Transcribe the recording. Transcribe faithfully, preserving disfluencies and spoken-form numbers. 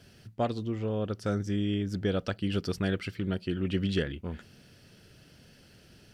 Bardzo dużo recenzji zbiera takich, że to jest najlepszy film, jaki ludzie widzieli. Okay.